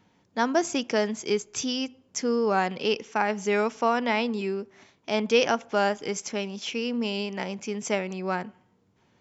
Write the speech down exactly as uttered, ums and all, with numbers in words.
number sequence is T two one eight five zero four nine U and date of birth is twenty three May nineteen seventy one